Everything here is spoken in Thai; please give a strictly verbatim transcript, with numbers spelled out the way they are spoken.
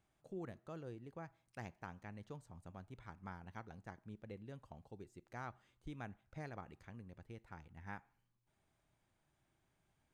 คู่เนี่ยก็เลยเรียกว่าแตกต่างกันในช่วง สองถึงสาม วันที่ผ่านมานะครับหลังจากมีประเด็นเรื่องของโควิด สิบเก้า ที่มันแพร่ระบาดอีกครั้งหนึ่งในประเทศไทยนะฮะ